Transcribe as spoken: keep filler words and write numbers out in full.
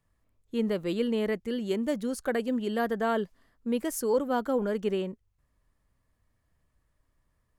இந்த வெயில் நேரத்தில் எந்த ஜூஸ் கடையும் இல்லாததால் மிக சோர்வாக உணர்கிறேன்.